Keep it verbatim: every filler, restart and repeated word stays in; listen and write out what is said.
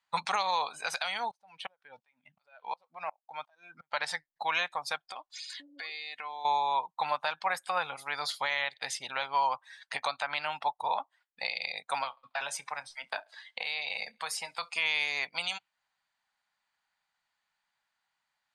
compro, o sea, a mí me gusta mucho la pirotecnia, o sea, bueno, como tal me parece cool el concepto, pero como tal por esto de los ruidos fuertes y luego que contamina un poco, eh, como tal así por encimita, eh, pues siento que mínimo